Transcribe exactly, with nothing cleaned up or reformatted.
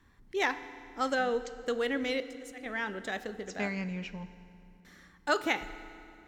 Yeah, although the winner made it to the second round, which I feel good it's about. Very unusual. Okay.